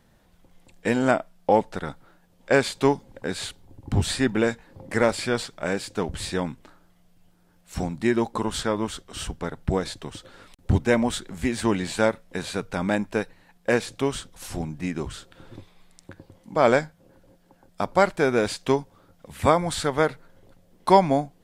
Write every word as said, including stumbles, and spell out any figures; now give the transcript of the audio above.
en la otra. Esto es posible gracias a esta opción. Fundido cruzados superpuestos. Podemos visualizar exactamente estos fundidos. Vale. Aparte de esto, vamos a ver cómo